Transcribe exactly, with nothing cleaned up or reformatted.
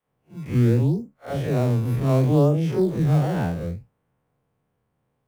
viu, no final do ano, já era.